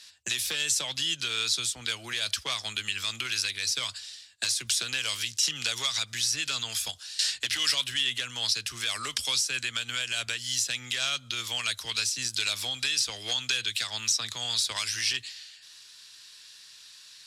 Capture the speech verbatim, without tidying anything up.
Les faits sordides se sont déroulés à Thouars en deux mille vingt-deux. Les agresseurs soupçonnaient leur victime d'avoir abusé d'un enfant. Et puis aujourd'hui également s'est ouvert le procès d'Emmanuel Abayi Senga devant la cour d'assises de la Vendée. Ce Rwandais de quarante-cinq ans sera jugé